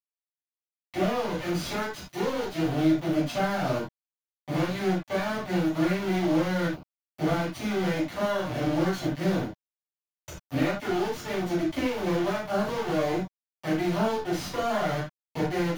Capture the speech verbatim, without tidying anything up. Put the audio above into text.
Go and search diligently for the child. When you have found him, bring me word, that he may come and worship him. And after listening to the king, they went on their way, and behold, the star that they had